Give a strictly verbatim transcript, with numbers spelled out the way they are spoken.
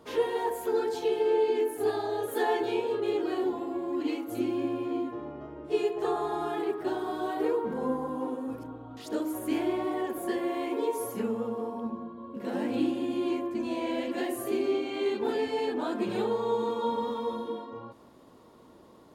Же случится, за ними мы улетим, и только любовь, что в сердце несем, горит негасимым огнем.